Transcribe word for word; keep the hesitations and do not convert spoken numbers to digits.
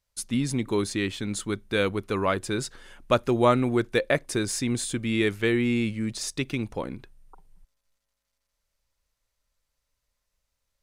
these negotiations with the, with the writers, but the one with the actors seems to be a very huge sticking point.